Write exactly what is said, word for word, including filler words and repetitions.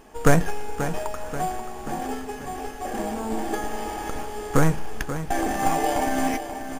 press, press, press, press, press, press, press.